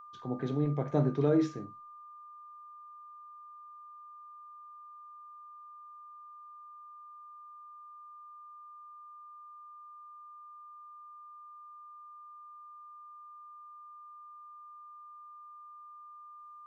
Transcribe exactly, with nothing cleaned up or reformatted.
como que es muy impactante. ¿Tú la viste?